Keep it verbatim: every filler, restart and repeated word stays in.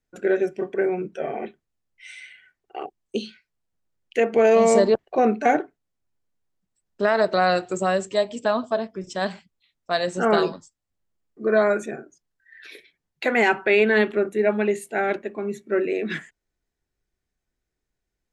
Gracias por preguntar. Ay, ¿te En puedo serio, contar? claro, claro, tú sabes que aquí estamos para escuchar, para eso Ay, estamos. gracias. Que me da pena de pronto ir a molestarte con mis problemas.